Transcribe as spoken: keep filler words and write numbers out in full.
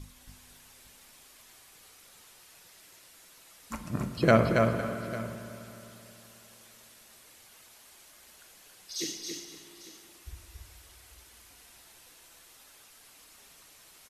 Chiaro, chiaro, chiaro.